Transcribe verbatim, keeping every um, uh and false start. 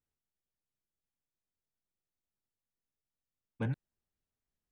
Bener.